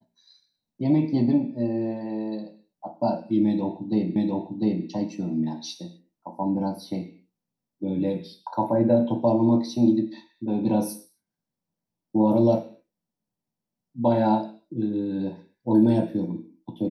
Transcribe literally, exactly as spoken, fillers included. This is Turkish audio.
Yemek yedim. Ee, hatta yemeği de okuldayım. Yemeği de okuldayım. Çay içiyorum ya işte. Kafam biraz şey. Böyle kafayı da toparlamak için gidip böyle biraz bu aralar bayağı e, oyma yapıyorum. Atölye